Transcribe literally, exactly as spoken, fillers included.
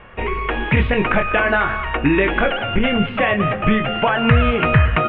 कृष्ण खटाना लेखक भीमसेन दीवानी।